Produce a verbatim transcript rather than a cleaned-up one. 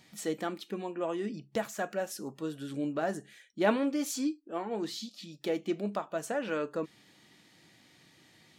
Ça a été un petit peu moins glorieux, il perd sa place au poste de seconde base. Il y a Mondesi hein, aussi qui, qui a été bon par passage, euh, comme